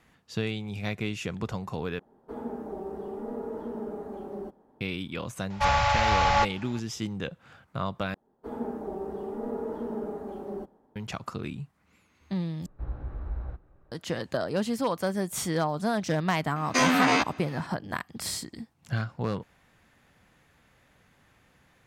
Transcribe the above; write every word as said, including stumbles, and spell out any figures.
所以你还可以选不同口味的，可以有三种，现在有美露是新的，然后本来跟巧克力，嗯。觉得，尤其是我这次吃哦，我真的觉得麦当劳的汉堡变得很难吃啊！我有